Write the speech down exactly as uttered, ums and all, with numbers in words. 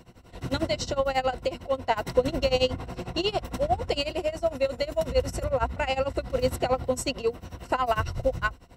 não deixou ela ter contato com ninguém. E ontem ele resolveu devolver o celular para ela, foi por isso que ela conseguiu falar com a